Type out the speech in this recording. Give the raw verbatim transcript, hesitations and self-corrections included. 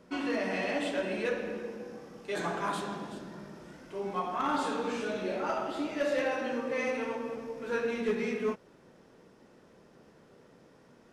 हैं शरीयत के मकासद। तो मकासद शरीयत आप सीधे से आदमी को कहेंगे, जो जदीद जो